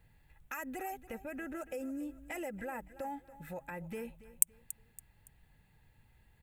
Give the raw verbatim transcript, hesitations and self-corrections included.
Adre teƒe ɖoɖo enyi ele bla atɔ vɔ ade.